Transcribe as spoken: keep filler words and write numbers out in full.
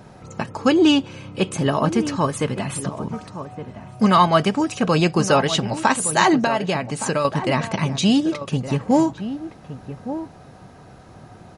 و کلی اطلاعات تازه به دست آورد. اون آماده بود که با یه گزارش مفصل برگرده سراغ درخت انجیر که یهو